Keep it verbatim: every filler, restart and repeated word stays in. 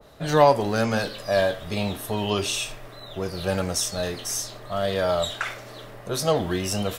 I draw the limit at being foolish with venomous snakes. I uh, there's no reason to